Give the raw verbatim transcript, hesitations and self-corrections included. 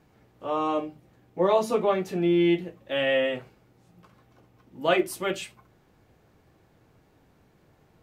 Um, we're also going to need a light switch